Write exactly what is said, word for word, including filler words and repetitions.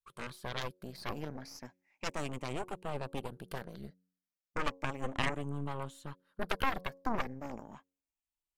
puhtaassa raittiissa ilmassa ja tein niitä joka päivä pidempi kävely. Ole paljon auringonvalossa, mutta karta tulen valoa.